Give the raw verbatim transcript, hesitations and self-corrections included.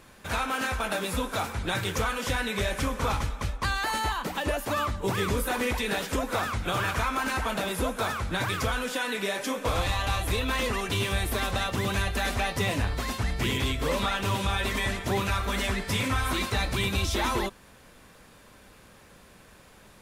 Kama napanda mizuka na kichwani shanigea chupa. Ah, let's go. Ukigusa biti na shtuka. Naona kama napanda mizuka na kichwani shanigea chupa. Oya lazima irudiwe sababu nataka tena. Ili goma noma limemkuna kwenye mtima. Sitaki nishauri.